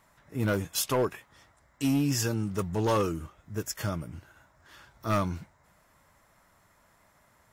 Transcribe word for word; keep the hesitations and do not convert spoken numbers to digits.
you know, start easing the blow that's coming. Um,